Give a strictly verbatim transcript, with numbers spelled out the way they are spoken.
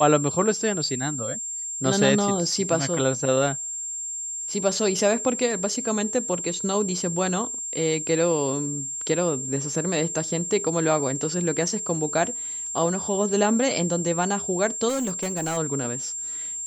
a lo mejor lo estoy alucinando, ¿eh? No No, no, sé si no, tú sí me pasó. aclaras esa duda. Sí pasó. ¿Y sabes por qué? Básicamente porque Snow dice, bueno, eh, quiero, mm, quiero deshacerme de esta gente, ¿cómo lo hago? Entonces lo que hace es convocar a unos Juegos del Hambre en donde van a jugar todos los que han ganado alguna vez.